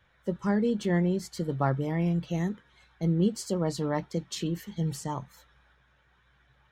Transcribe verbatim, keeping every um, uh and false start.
The party journeys to the barbarian camp and meets the resurrected chief himself.